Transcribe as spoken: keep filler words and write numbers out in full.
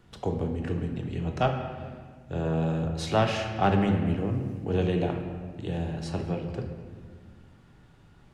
ጥቆም በሚለው ላይ የሚመጣ ስላሽ አድሚን የሚለውን ወደ ሌላ የሰርቨር እንትን